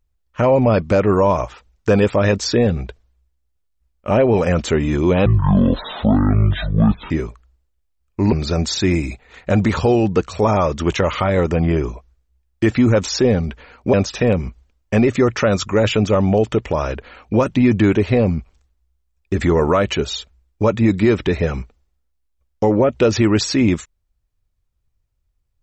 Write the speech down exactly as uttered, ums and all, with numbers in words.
How am I better off than if I had sinned? I will answer you and your friends with you. Look and see, and behold the clouds which are higher than you. If you have sinned against him, and if your transgressions are multiplied, what do you do to him? If you are righteous, what do you give to him? Or what does he receive?